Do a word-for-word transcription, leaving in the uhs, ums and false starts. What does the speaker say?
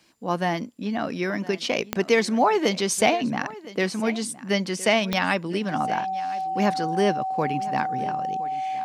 well, then, you know, you're in good shape. But there's more than just saying that. There's more just than just saying, yeah, I believe in all that. We have to live according to that reality.